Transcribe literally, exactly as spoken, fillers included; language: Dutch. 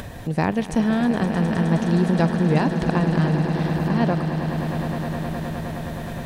verder te gaan en, en, en met het leven dat ik nu heb. En, en ja, dat ik